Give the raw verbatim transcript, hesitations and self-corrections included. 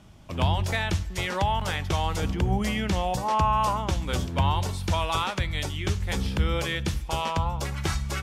Don't get me wrong, I ain't gonna do you no harm. This bomb's for living and you can shoot it far.